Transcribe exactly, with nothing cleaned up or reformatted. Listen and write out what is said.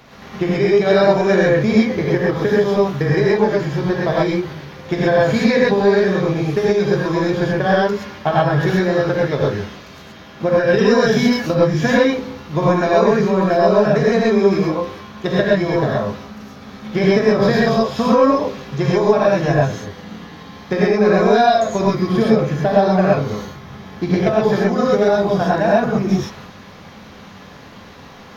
que cree que van a poder revertir este proceso de democratización del país, que transfiere el poder de los ministerios del gobierno central a las regiones de los territorios. Bueno, les debo decir, los dieciséis gobernadores y gobernadoras desde el Biobío que están equivocados, que este proceso solo llegó para quedarse. Tenemos una nueva constitución que está elaborando y que estamos seguros que vamos a ganar los